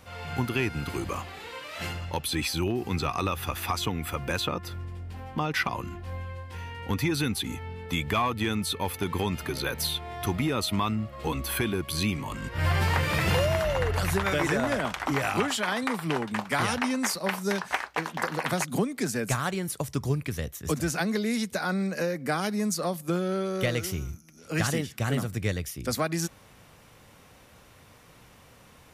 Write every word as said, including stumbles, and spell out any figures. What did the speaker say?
und reden drüber. Ob sich so unser aller Verfassung verbessert? Mal schauen. Und hier sind sie, die Guardians of the Grundgesetz, Tobias Mann und Philipp Simon. Oh, da sind wir da wieder. Sind wir. Ja. Frisch eingeflogen. Guardians ja. of the... Was? Grundgesetz? Guardians of the Grundgesetz. Ist und das, das angelegt an äh, Guardians of the... Galaxy. Richtig, Guardians, Guardians genau. of the Galaxy. Das war dieses...